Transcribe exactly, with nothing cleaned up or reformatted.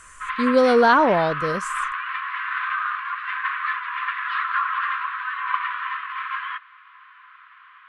You will allow all this.